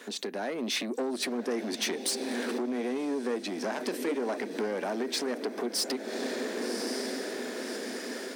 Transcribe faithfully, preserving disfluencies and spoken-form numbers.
today, and she all she wanted to eat was chips. Wouldn't eat any of the veggies. I have to feed her like a bird. I literally have to put stick